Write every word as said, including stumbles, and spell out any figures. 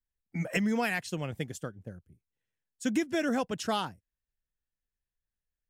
and you might actually want to think of starting therapy. So give BetterHelp a try.